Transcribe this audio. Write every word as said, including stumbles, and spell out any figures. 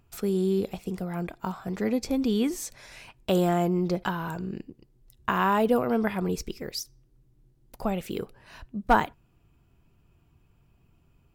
I think around one hundred attendees, and um, I don't remember how many speakers, quite a few, but